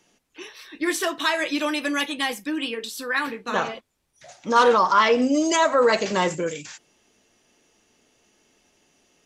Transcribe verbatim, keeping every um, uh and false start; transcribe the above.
You're so pirate, you don't even recognize booty. You're just surrounded by no, it. Not at all. I never recognize booty.